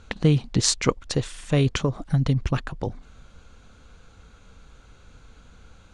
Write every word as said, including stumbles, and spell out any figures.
deadly, destructive, fatal and implacable.